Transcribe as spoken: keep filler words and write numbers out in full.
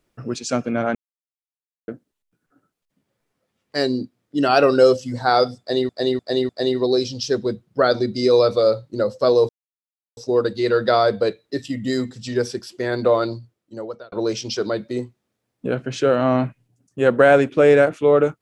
which is something that I do. And, you know, I don't know if you have any any any any relationship with Bradley Beal as a, you know, fellow Florida Gator guy, but if you do, could you just expand on, you know, what that relationship might be? Yeah, for sure. Um, yeah, Bradley played at Florida.